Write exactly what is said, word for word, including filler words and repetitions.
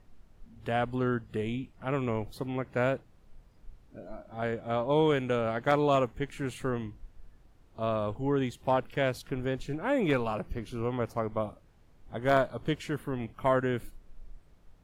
Dabbler Date. I don't know, something like that. I, I oh, and uh, I got a lot of pictures from uh, Who Are These Podcast convention. I didn't get a lot of pictures. What am I talking about? I got a picture from Cardiff